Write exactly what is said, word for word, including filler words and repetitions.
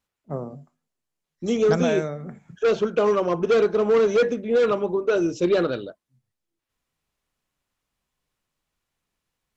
நீங்க வந்து சொல்லிட்டாலும் நம்ம அப்படிதான் இருக்கிறோமோ ஏத்துக்கிட்டீங்கன்னா நமக்கு வந்து அது சரியானதல்ல.